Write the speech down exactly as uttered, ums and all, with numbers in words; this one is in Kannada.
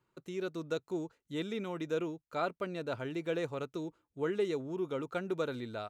ತೀರದುದ್ದಕ್ಕೂ ಎಲ್ಲಿ ನೋಡಿದರೂ ಕಾರ್ಪಣ್ಯದ ಹಳ್ಳಿಗಳೇ ಹೊರತು ಒಳ್ಳೆಯ ಊರುಗಳು ಕಂಡುಬರಲಿಲ್ಲ.